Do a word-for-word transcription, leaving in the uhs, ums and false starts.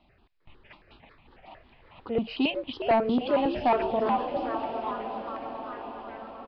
Включи исполнителя Сахара.